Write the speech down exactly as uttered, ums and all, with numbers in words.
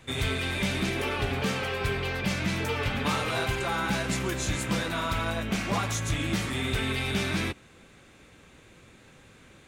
My left eye twitches when I watch T V.